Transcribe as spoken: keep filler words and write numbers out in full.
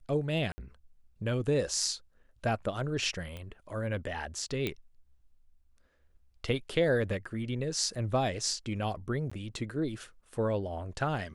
Oh man, know this, that the unrestrained are in a bad state. Take care that greediness and vice do not bring thee to grief for a long time.